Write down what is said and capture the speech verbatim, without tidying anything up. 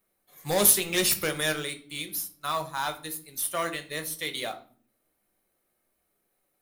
Most English Premier League teams now have this installed in their stadia.